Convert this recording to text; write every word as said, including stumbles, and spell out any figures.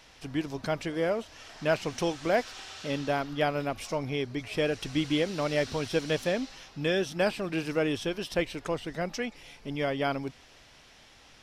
It's a beautiful country of ours, National Talk Black, and um, yarning up strong here. Big shout out to B B M ninety-eight point seven F M. N E R S, National Digital Radio Service, takes us across the country, and you are yarning with